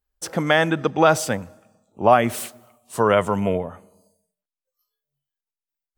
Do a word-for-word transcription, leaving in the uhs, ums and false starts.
commanded the blessing, life forevermore.